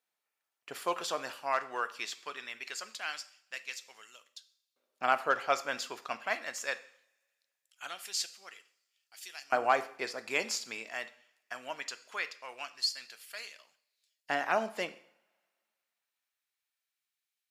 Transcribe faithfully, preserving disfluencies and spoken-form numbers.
to focus on the hard work he's putting in, because sometimes that gets overlooked. And I've heard husbands who've complained and said, I don't feel supported. I feel like my wife is against me and, and want me to quit or want this thing to fail. And I don't think